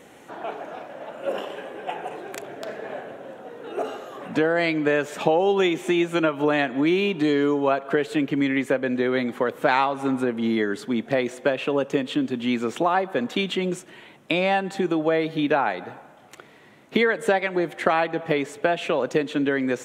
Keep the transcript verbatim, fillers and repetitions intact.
During this holy season of Lent, we do what Christian communities have been doing for thousands of years. We pay special attention to Jesus' life and teachings and to the way he died. Here at Second, we've tried to pay special attention during this